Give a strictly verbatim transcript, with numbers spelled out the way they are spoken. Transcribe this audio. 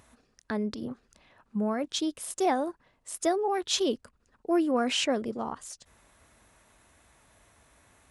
Undie. More cheek still, still more cheek, or you are surely lost.